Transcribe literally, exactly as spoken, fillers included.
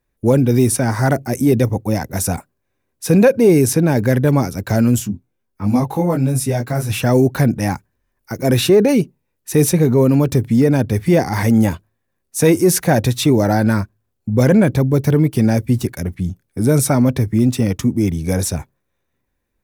wanda zai sa har a iya dafa ƙwai a ƙasa. Sun daɗe suna gardama a tsakaninsu, amma kowannensu ya kasa shawo kan ɗaya. A ƙarshe dai sai suka ga wani matafiyi yana tafiya a hanya. Sai iska ta ce wa rana, bari na tabbatar miki na fi ki ƙarfi, zan sa matafiyin can ya tuɓe rigarsa.